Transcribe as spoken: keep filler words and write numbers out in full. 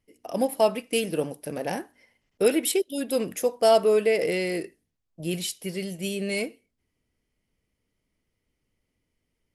Ama fabrik değildir o muhtemelen. Öyle bir şey duydum. Çok daha böyle e, geliştirildiğini.